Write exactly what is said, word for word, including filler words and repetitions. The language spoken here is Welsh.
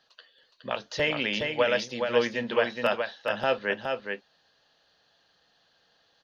Mae'r teulu welais di flwyddyn diwethaf yn hyfryd.